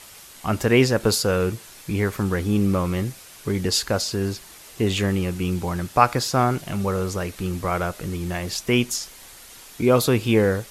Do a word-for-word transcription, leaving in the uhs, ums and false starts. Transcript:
On today's episode, we hear from Raheen Momin, where he discusses his journey of being born in Pakistan and what it was like being brought up in the United States. We also hear